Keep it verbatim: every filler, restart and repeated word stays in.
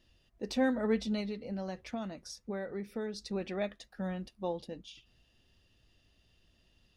The term originated in electronics, where it refers to a direct current voltage.